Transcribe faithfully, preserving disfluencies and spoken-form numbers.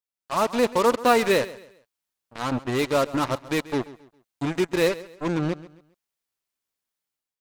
ಆಗ್ಲೇ ಹೊರಡ್ತಾ ಇದೆ. ನಾನ್ ಬೇಗ ಅದನ್ನ ಹತ್ಬೇಕು, ಇಲ್ದಿದ್ರೆ ಒಂದು